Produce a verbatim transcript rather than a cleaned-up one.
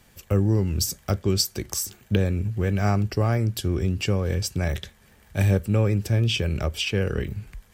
a room's acoustics, then when I'm trying to enjoy a snack, I have no intention of sharing.